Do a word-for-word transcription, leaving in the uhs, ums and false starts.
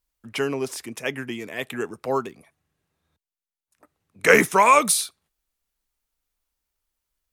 journalistic integrity and accurate reporting. Gay frogs?